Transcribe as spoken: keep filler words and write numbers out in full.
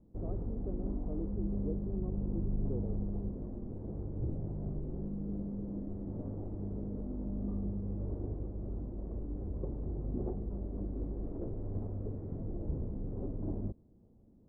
ಸಾಕಿತನಂ ಫಲಿಸಿ ಯಜ್ಞಮಂ ಇಡಿಸಿದೊಡೆ.